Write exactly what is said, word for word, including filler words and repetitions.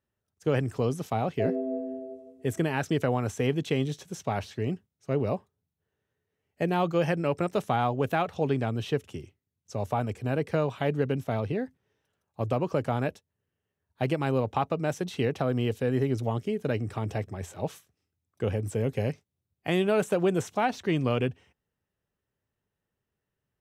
Let's go ahead and close the file here. It's going to ask me if I want to save the changes to the splash screen, so I will. And now I'll go ahead and open up the file without holding down the Shift key. So I'll find the Kinetico hide ribbon file here. I'll double click on it. I get my little pop-up message here telling me if anything is wonky that I can contact myself. Go ahead and say okay. And you notice that when the splash screen loaded,